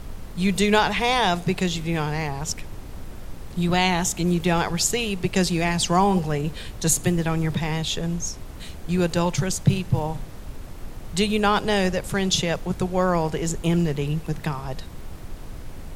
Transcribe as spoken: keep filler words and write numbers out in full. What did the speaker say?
You do not have because you do not ask. You ask and you do not receive because you ask wrongly to spend it on your passions. You adulterous people, do you not know that friendship with the world is enmity with God?